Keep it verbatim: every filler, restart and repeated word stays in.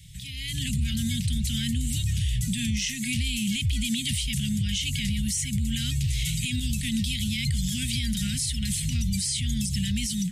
Le gouvernement tente à nouveau de juguler l'épidémie de fièvre hémorragique à virus Ebola et Morgan Guiriec reviendra sur la foire aux sciences de la Maison Blanche.